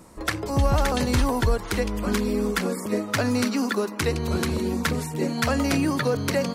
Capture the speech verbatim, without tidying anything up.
Only you go take, only you go take, only you go take, only you go take, only you go take.